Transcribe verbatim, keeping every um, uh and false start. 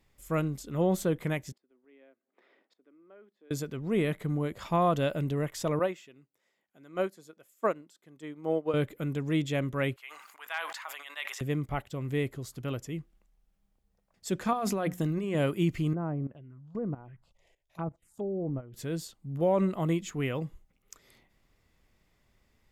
front and also connected to the rear. So the motors at the rear can work harder under acceleration, and the motors at the front can do more work under regen braking without having a negative impact on vehicle stability. So cars like the Neo E P nine and the Rimac have four motors, one on each wheel.